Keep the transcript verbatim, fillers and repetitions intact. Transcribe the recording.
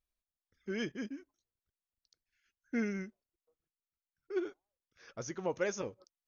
Así como preso.